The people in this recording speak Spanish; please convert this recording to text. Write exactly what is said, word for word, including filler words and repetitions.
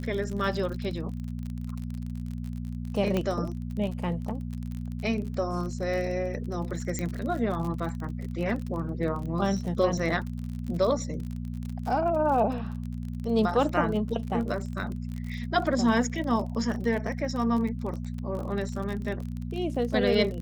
que él es mayor que yo. Qué rico, Entonces, me encanta. entonces, no, pero es que siempre nos llevamos bastante tiempo, nos llevamos ¿Cuánto, doce cuánto? a doce, Ah, no importa, no bastante, importa. bastante. No, pero No. sabes que no, o sea, de verdad que eso no me importa, ho- honestamente no. Sí, son Bueno, solo y en, números.